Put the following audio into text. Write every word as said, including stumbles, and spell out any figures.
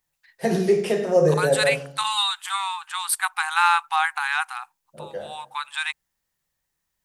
लिखित वो देता है कॉन्जरिंग बस। तो जो जो उसका पहला पार्ट आया था, तो ओके। वो कॉन्जरिंग